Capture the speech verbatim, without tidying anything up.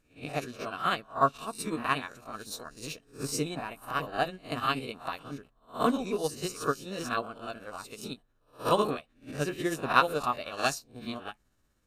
Catchers Jonah Heim are top two in batting average with runners in scoring position, with Simeon batting five eleven and Heim hitting five hundred. Unbelievable statistics for a team that is now one eleven in their last fifteen. Don't look away, because it appears the battle for the top of the A L West will be on that.